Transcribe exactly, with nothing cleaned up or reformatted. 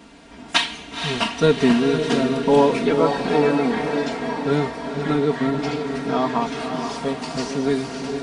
嗯，再点这个出来了。我要不要看一下那个？不用，那个不用。啊好，哎，还是这个。